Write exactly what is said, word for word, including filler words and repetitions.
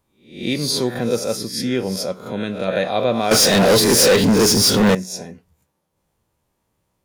Ebenso kann das Assoziierungsabkommen dabei abermals ein ausgezeichnetes Instrument sein.